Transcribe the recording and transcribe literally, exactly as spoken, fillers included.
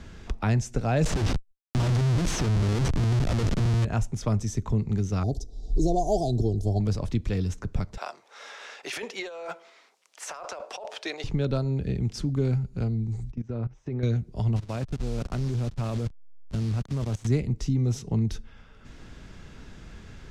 eins dreißig mal so ein bisschen los, nicht alles in den ersten zwanzig Sekunden gesagt. Ist aber auch ein Grund, warum wir es auf die Playlist gepackt haben. Ich finde ihr zarter Pop, den ich mir dann im Zuge ähm, dieser Single auch noch weitere angehört habe, ähm, hat immer was sehr Intimes und